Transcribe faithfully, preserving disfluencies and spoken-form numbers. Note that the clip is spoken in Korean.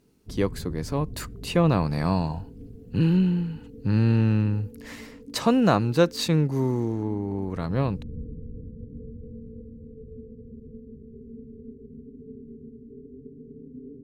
기억 속에서 툭 튀어나오네요. 음, 음, 첫 남자친구라면